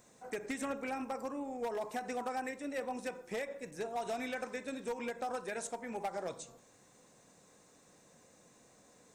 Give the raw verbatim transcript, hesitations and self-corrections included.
तेतीस जन पिला पाखु लक्षाधिक टका नहीं से फेक जॉइनिंग लेटर देते जो लेटर जेरक्स कॉपी मो पाखे अच्छी